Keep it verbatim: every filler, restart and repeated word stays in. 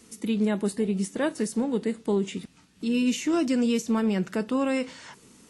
Три дня после регистрации смогут их получить. И еще один есть момент, который